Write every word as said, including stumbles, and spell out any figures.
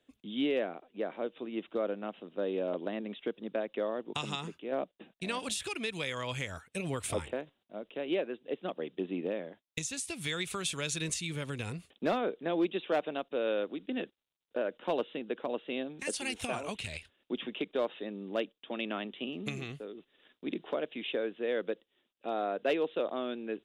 Yeah, yeah. Hopefully you've got enough of a uh, landing strip in your backyard. We'll come uh-huh. pick you up. You know, we'll just go to Midway or O'Hare. It'll work fine. Okay, okay. Yeah, it's not very busy there. Is this the very first residency you've ever done? No, no. We're just wrapping up. Uh, we've been at uh, Coliseum, the Coliseum. That's what I thought. South, okay. Which we kicked off in late twenty nineteen. Mm-hmm. So we did quite a few shows there, but uh, they also own the